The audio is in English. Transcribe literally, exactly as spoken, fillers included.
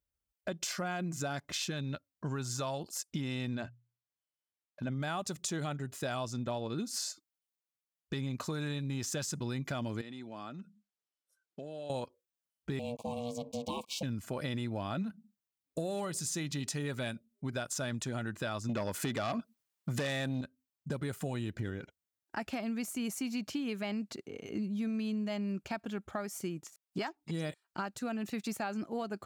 a transaction results in an amount of two hundred thousand dollars being included in the assessable income of anyone or being included as a deduction for anyone, or it's a C G T event with that same two hundred thousand dollars figure, then there'll be a four-year period. Okay, and with the C G T event, you mean then capital proceeds, yeah? Yeah. Uh, two hundred fifty thousand dollars or the